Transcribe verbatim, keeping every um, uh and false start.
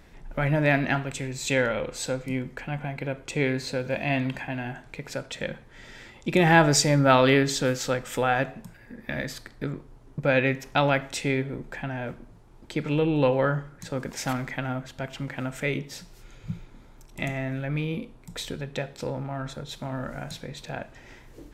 Right now the end amplitude is zero, so if you kind of crank it up two, so the end kind of kicks up two. You can have the same values, so it's like flat, it's, but it's, I like to kind of keep it a little lower, so look at the sound kind of spectrum kind of fades. And let me extrude the depth a little more, so it's more uh, spaced out.